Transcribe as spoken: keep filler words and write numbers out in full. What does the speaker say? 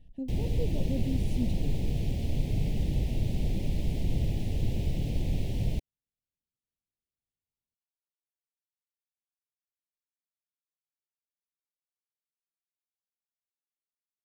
I wonder what would be suitable.